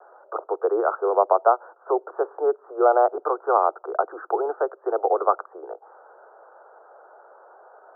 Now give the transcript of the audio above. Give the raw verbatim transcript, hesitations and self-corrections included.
Proto tedy Achillova pata jsou přesně cílené i protilátky, ať už po infekci nebo od vakcíny.